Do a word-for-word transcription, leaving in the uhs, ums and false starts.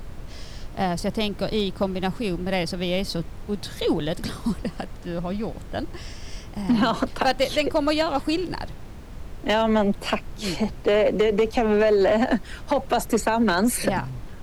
Så jag tänker i kombination med det så vi är så otroligt glada att du har gjort den. Ja, tack. För att det, den kommer att göra skillnad. Ja, men tack. Det, det, det kan vi väl hoppas tillsammans. Ja.